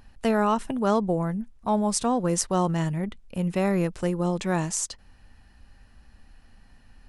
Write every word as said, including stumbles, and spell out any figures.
They are often well-born, almost always well-mannered, invariably well-dressed.